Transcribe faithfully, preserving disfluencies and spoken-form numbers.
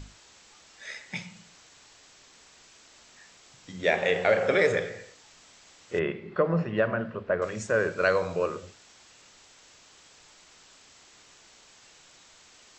Ya, eh, a ver, te lo voy a hacer. Eh, ¿cómo se llama el protagonista de Dragon Ball?